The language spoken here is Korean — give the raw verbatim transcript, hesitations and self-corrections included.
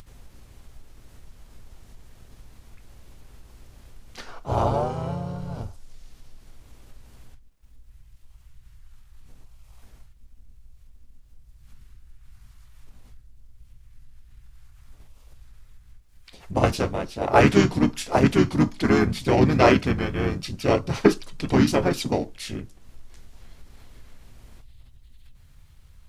아. 맞아, 맞아. 아이돌 그룹, 아이돌 그룹들은 진짜 어느 나이 되면은 진짜 더 이상 할 수가 없지.